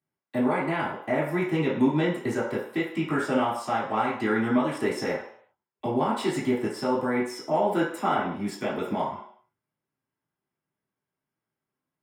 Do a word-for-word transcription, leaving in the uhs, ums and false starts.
And right now, everything at Movement is up to fifty percent off site-wide during their Mother's Day sale. A watch is a gift that celebrates all the time you spent with Mom.